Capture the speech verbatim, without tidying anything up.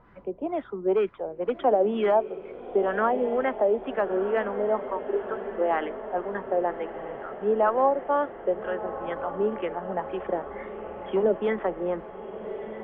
que tiene sus derechos, derecho a la vida, pero no hay ninguna estadística que diga números concretos y reales. Algunas te hablan de quinientos mil abortos, dentro de esos quinientos mil, que no es una cifra, si uno piensa que